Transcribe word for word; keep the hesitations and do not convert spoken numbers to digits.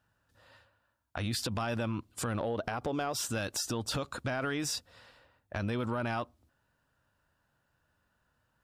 I used to buy them for an old Apple mouse that still took batteries, and they would run out